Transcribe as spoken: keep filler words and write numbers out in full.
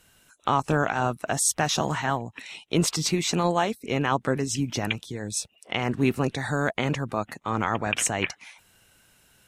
author of A Special Hell, Institutional Life in Alberta's Eugenic Years. And we've linked to her and her book on our website.